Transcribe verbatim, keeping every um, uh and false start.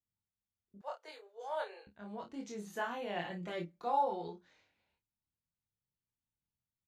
what they want and what they desire and their goal